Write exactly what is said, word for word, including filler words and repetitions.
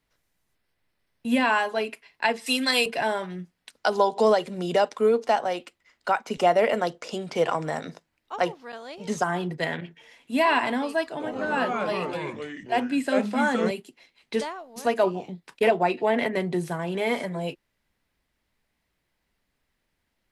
Yeah, like, I've seen, like, um, a local, like, meetup group that, like, got together and, like, painted on them, Oh, like, really? designed them. Yeah, That and would I was be like, "Oh my god," like, cool. "that'd be so fun," like, just That would like a be. w get a white one and then design it and, like